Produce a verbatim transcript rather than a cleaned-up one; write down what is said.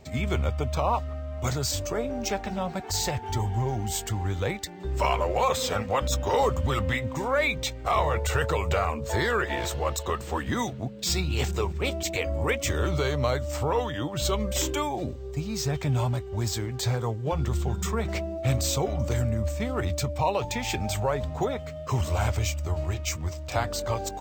even at the top. But a strange economic sector rose to relate. Follow us and what's good will be great. Our trickle-down theory is what's good for you. See, if the rich get richer, they might throw you some stew. These economic wizards had a wonderful trick and sold their new theory to politicians right quick, who lavished the rich with tax cuts